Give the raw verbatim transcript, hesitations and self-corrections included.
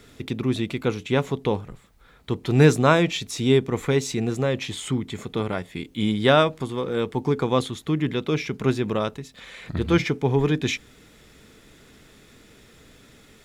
Такі друзі, які кажуть, я фотограф. Тобто не знаючи цієї професії, не знаючи суті фотографії. І я позв... покликав вас у студію для того, щоб розібратись, для uh-huh. того, щоб поговорити,